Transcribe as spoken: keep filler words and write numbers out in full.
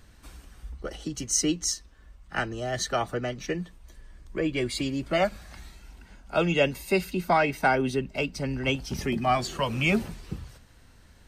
Got heated seats and the air scarf I mentioned. Radio C D player. Only done fifty-five thousand eight hundred eighty-three miles from new.